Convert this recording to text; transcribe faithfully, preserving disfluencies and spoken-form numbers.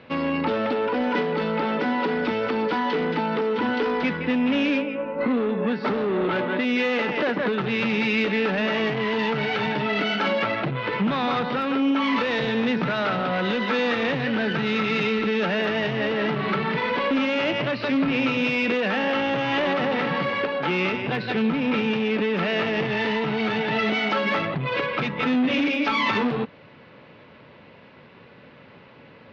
कितनी खूबसूरत ये तस्वीर है, मौसम बेमिसाल बेनज़ीर है। ये कश्मीर है, ये कश्मीर है। कितनी